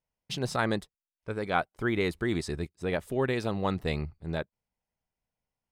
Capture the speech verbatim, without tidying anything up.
an assignment that they got three days previously. They, so they got four days on one thing, and that